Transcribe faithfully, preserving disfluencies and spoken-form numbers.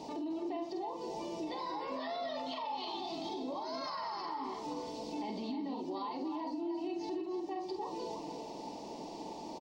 The Moon Festival? The mooncakes! Wow! And do you know why we have mooncakes for the Moon Festival?